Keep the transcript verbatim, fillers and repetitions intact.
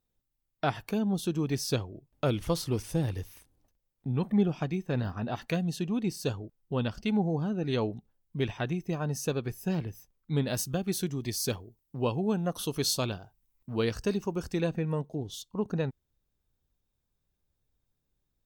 أحكام سجود السهو. الفصل الثالث. نكمل حديثنا عن أحكام سجود السهو، ونختمه هذا اليوم بالحديث عن السبب الثالث من أسباب سجود السهو، وهو النقص في الصلاة، ويختلف باختلاف المنقوص ركنا